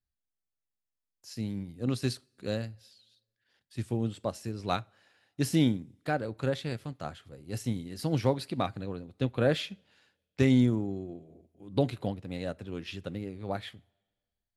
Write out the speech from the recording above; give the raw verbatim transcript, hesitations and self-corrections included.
Sim, eu não sei se é, se foi um dos parceiros lá. E assim, cara, o Crash é fantástico, velho. E assim, são os jogos que marcam, né? Por exemplo, tem o Crash, tem o, o Donkey Kong também, a trilogia também, eu acho